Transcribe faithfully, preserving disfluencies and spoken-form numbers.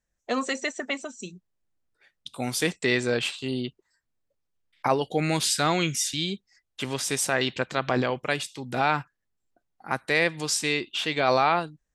Eu não sei se você pensa assim. Com certeza, acho que a locomoção em si, de você sair para trabalhar ou para estudar, até você chegar lá.